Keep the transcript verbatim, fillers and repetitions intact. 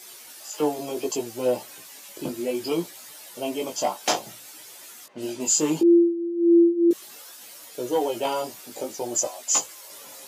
Store a bit of uh, P V A glue and then give them a tap. And you can see, goes all the way down and coats all the sides.